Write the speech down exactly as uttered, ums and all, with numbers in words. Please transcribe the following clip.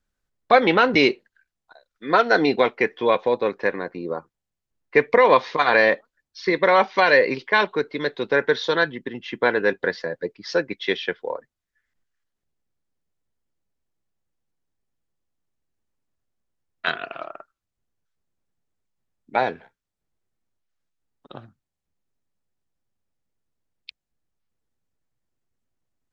Poi mi mandi, mandami qualche tua foto alternativa, che provo a fare, sì, provo a fare il calco e ti metto tre personaggi principali del presepe, chissà chi ci esce fuori. Ah, bello. Ah.